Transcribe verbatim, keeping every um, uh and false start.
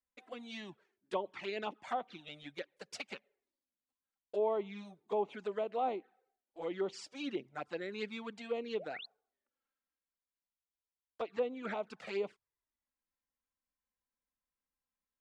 like when you don't pay enough parking and you get the ticket, or you go through the red light, or you're speeding. Not that any of you would do any of that. But then you have to pay a